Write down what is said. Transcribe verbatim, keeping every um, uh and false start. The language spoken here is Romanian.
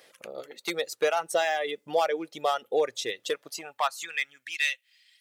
Știi, speranța aia moare ultima în orice, cel puțin în pasiune, în iubire.